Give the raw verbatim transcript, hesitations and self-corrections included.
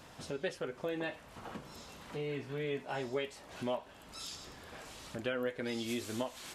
So the best way to clean that is with a wet mop. I don't recommend you use the mop